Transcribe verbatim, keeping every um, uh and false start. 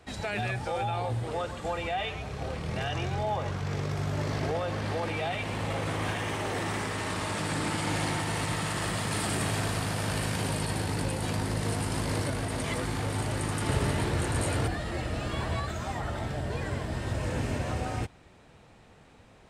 Stay there for now. one twenty-eight point nine one. one twenty-eight point nine one.